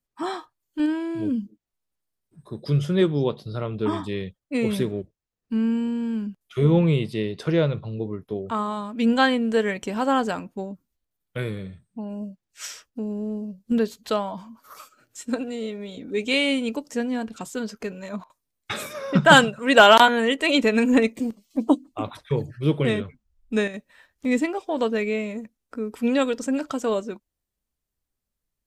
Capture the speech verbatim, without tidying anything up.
뭐 음. 그 군 수뇌부 같은 사람들 이제 예. 없애고 음. 조용히 이제 처리하는 방법을 또 아 민간인들을 이렇게 하살하지 않고. 예. 어. 오. 근데 진짜 지사님이 외계인이 꼭 지사님한테 갔으면 좋겠네요. 일단 우리나라는 일 등이 되는 거니까. 아 그쵸. 네. 무조건이죠. 네. 이게 생각보다 되게 그 국력을 또 생각하셔 가지고